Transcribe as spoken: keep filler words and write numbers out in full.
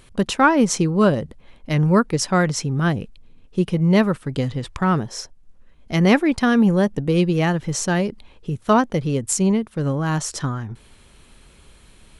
But try as he would, and work as hard as he might, he could never forget his promise. And every time he let the baby out of his sight, he thought that he had seen it for the last time.